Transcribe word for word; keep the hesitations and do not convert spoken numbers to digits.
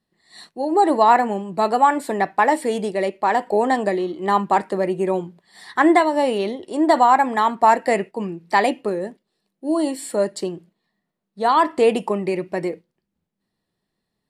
ஒவ்வொரு வாரமும் பகவான் சொன்ன பல செய்திகளை பல கோணங்களில் நாம் பார்த்து வருகிறோம். அந்த வகையில் இந்த வாரம் நாம் பார்க்க இருக்கும் தலைப்பு ஹூ இஸ் சர்ச்சிங், யார் தேடிக்கொண்டிருப்பது.